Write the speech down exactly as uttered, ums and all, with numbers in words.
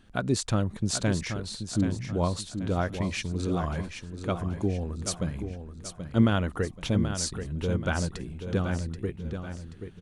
At this time Constantius, who, whilst Diocletian was alive, governed Gaul and Spain, a man of great clemency and urbanity, died in Britain.